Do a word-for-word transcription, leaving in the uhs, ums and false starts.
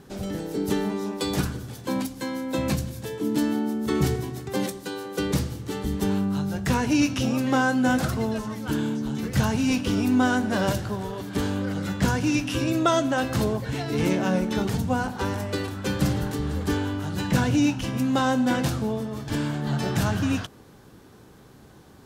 Alagay gimana ko, alagay gimana ko, alagay gimana ko, e ay kawaay. Alagay gimana ko, alagay